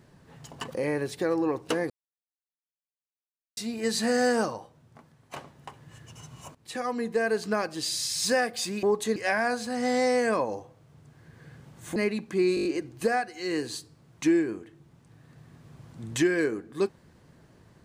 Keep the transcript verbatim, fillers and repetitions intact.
And it's got a little thing. Sexy as hell. Tell me that is not just sexy as hell. four eighty p, that is, dude. Dude, look.